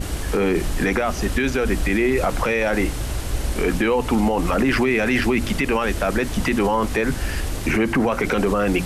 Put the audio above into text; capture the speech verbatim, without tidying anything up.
Euh, les gars, c'est deux heures de télé. Après, allez, euh, dehors tout le monde. Allez jouer, allez jouer. Quittez devant les tablettes, quittez devant un tel. Je ne vais plus voir quelqu'un devant un écran.